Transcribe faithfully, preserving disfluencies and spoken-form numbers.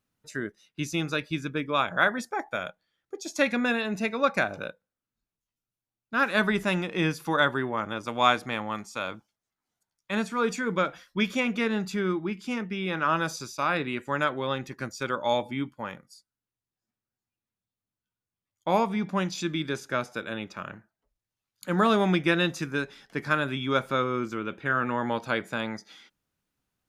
truth. He seems like he's a big liar. I respect that. But just take a minute and take a look at it. Not everything is for everyone, as a wise man once said. And it's really true, but we can't get into, we can't be an honest society if we're not willing to consider all viewpoints. All viewpoints should be discussed at any time. And really when we get into the, the kind of the U F Os or the paranormal type things,